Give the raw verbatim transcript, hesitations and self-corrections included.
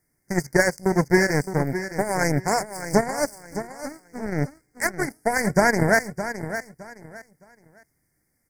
He's got a little bit of some fine hot sauce. Mm. Every fine dining restaurant, dining restaurant, dining restaurant.